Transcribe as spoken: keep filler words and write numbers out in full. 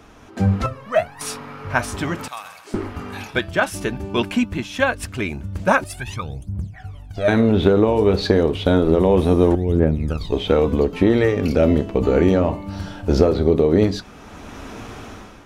Rex has to retire, but Justin will keep his shirts clean, that's for sure. Sem zelo vesel, sem zelo zadovoljen, da so se odločili, da mi podarijo za zgodovinski